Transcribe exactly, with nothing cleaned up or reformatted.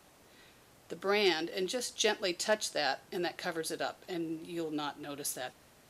the brand and just gently touch that, and that covers it up, and you'll not notice that.